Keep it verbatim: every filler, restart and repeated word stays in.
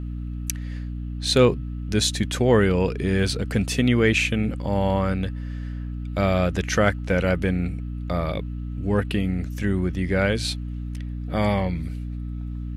So this tutorial is a continuation on uh, the track that I've been uh, working through with you guys. Um,